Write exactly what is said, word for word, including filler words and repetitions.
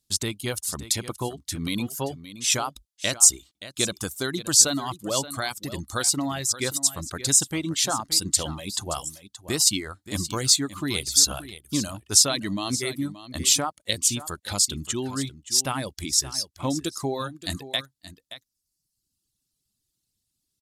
Day gift from typical to meaningful? Shop Etsy. Get up to thirty percent off well-crafted and personalized gifts from participating shops until May twelfth. This year, embrace your creative side. You know, the side your mom gave you. And shop Etsy for custom jewelry, style pieces, home decor, and...